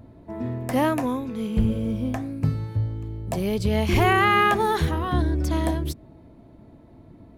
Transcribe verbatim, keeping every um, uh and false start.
Come on in. Did you have a hard time?